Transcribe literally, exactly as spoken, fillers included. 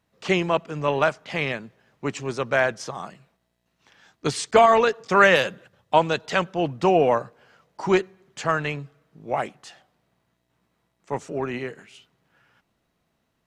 came up in the left hand, which was a bad sign. The scarlet thread on the temple door quit turning white for forty years.